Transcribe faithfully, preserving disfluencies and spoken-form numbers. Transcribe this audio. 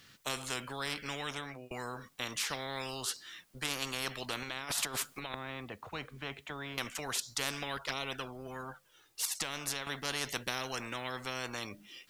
of the Great Northern War and Charles being able to mastermind a quick victory and force Denmark out of the war, stuns everybody at the Battle of Narva, and then